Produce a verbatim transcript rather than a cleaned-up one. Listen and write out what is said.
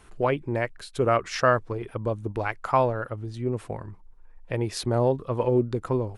white neck stood out sharply above the black collar of his uniform, and he smelled of eau de cologne.